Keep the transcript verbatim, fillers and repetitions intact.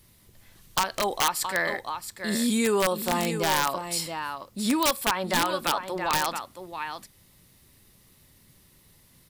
Uh, oh, Oscar, uh, oh, Oscar, you will find you out. Will find out. You will find you out will about, find the out wild. about the wild